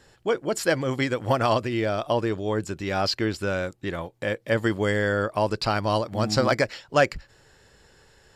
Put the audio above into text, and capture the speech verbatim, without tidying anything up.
What what's that movie that won all the uh, all the awards at the Oscars? The you know everywhere, all the time, all at once. Mm-hmm. So like a, like